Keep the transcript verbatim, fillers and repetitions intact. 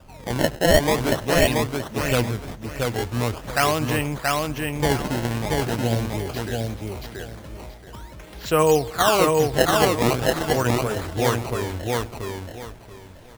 And that's that makes it because it's because it's most challenging, challenging, so how how accordingly, accordingly, accordingly.